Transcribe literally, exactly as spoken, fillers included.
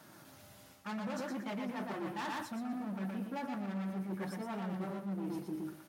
Ambdós criteris de qualitat són incompatibles amb la massificació de l'entorn turístic.